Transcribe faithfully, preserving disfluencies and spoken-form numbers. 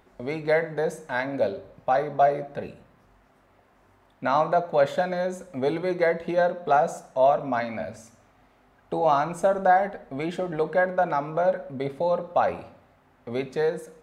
we get this angle pi by three. Now the question is, will we get here plus or minus? To answer that, we should look at the number before pi, which is